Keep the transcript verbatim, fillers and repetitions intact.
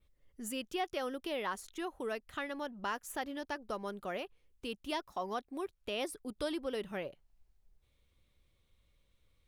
যেতিয়া তেওঁলোকে ৰাষ্ট্ৰীয় সুৰক্ষাৰ নামত বাক স্বাধীনতাক দমন কৰে তেতিয়া খঙত মোৰ তেজ উতলিবলৈ ধৰে।